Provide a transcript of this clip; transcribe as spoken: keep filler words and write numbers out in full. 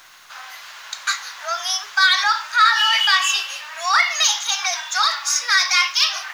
রঙিন পালক ফালই বাসি রোদ মেখে জোৎস্না দেখে